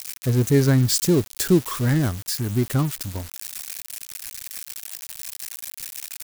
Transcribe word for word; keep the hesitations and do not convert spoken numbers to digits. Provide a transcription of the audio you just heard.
As it is, I'm still too cramped to be comfortable.